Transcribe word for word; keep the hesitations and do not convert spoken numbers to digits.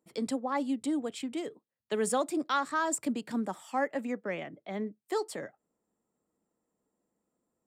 into why you do what you do. The resulting ahas can become the heart of your brand and filter